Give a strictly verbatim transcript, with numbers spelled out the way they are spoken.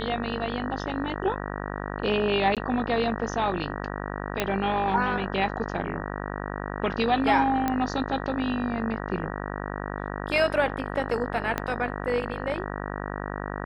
yo ya me iba yendo hacia el metro, eh, ahí como que había empezado Blink, pero no, ah. no me quedé a escucharlo. Porque igual no, no son tanto mi, en mi estilo. ¿Qué otros artistas te gustan harto aparte de Green Day?